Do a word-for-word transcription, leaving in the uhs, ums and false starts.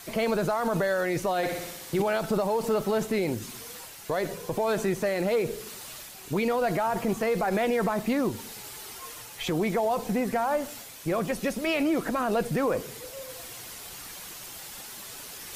came with his armor bearer, and he's like, he went up to the host of the Philistines. Right before this, he's saying, hey, we know that God can save by many or by few. Should we go up to these guys? You know, just, just me and you. Come on, let's do it.